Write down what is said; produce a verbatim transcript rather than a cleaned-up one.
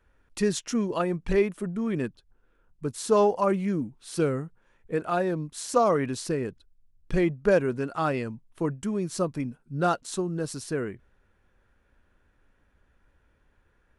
'Tis true I am paid for doing it, but so are you, sir, and I am sorry to say it, paid better than I am for doing something not so necessary.